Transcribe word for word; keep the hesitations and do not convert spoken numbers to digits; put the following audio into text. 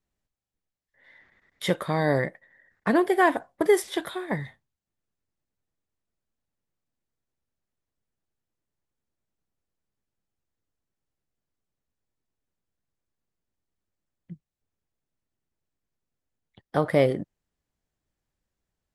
Jakar. I don't think I've, what is Jakar? Okay.